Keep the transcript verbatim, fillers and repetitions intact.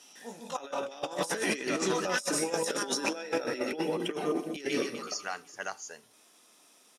Ale obávám se, že vozidla a silnice vozidla je na nejdu modrou i jednou. Strany Fedasem.